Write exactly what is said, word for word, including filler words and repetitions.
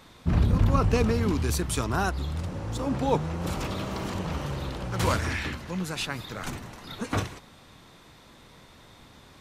Eu tô até meio decepcionado. Só um pouco. Agora, vamos achar a entrada.